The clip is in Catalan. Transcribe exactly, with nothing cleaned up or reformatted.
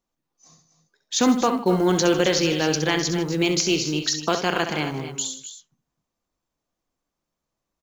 Són poc comuns al Brasil els grans moviments sísmics o terratrèmols.